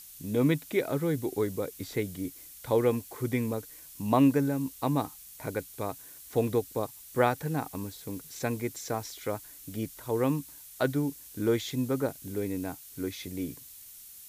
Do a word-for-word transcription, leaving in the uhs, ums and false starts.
ꯅꯨꯃꯤꯠꯀꯤ ꯑꯔꯣꯏꯕ ꯑꯣꯏꯕ ꯏꯁꯩꯒꯤ ꯊꯧꯔꯝ ꯈꯨꯗꯤꯡꯃꯛ ꯃꯪꯒꯂꯝ ꯑꯃ ꯊꯥꯒꯠꯄ ꯐꯣꯡꯗꯣꯛꯄ, ꯄ꯭ꯔꯥꯔꯊꯅꯥ ꯑꯃꯁꯨꯡ ꯁꯪꯒꯤꯠ ꯁꯥꯁꯇ꯭ꯔꯒꯤ ꯊꯧꯔꯝ ꯑꯗꯨ ꯂꯣꯏꯁꯤꯟꯕꯒ ꯂꯣꯏꯅꯅ ꯂꯣꯏꯁꯤꯜꯂꯤ꯫